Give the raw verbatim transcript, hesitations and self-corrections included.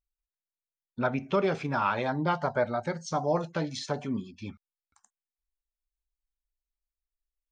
La vittoria finale è andata per la terza volta agli Stati Uniti.